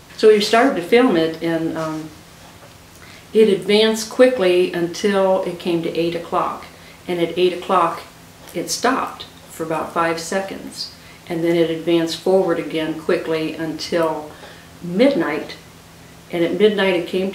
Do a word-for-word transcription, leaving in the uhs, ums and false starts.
So we started to film it, and um, it advanced quickly until it came to eight o'clock. And at eight o'clock, it stopped for about five seconds. And then it advanced forward again quickly until midnight. And at midnight, it came